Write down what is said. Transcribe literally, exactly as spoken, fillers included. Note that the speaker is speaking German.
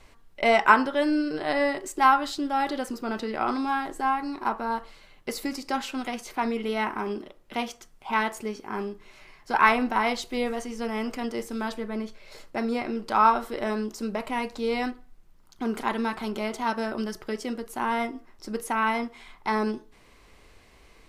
äh, anderen äh, slawischen Leute, das muss man natürlich auch nochmal sagen, aber es fühlt sich doch schon recht familiär an, recht herzlich an. So ein Beispiel, was ich so nennen könnte, ist zum Beispiel, wenn ich bei mir im Dorf ähm, zum Bäcker gehe und gerade mal kein Geld habe, um das Brötchen bezahlen, zu bezahlen, ähm,